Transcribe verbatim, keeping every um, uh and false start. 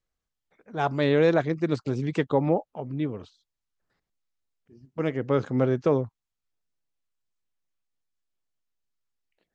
La mayoría de la gente los clasifica como omnívoros. Se supone que puedes comer de todo.